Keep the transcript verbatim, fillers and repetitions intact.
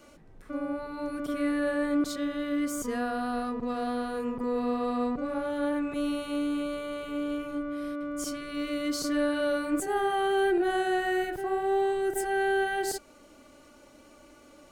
普天之下，万国万民齐声赞美。